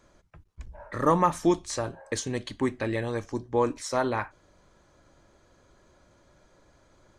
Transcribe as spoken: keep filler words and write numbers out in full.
Roma Futsal es un equipo italiano de fútbol sala.